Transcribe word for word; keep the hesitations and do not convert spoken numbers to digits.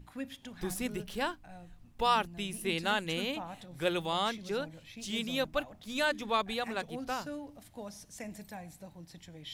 तुसें दिक्खेआ भारती सैना ने गलवान च चीनियें पर कि'यां जवाबी हमला कीता?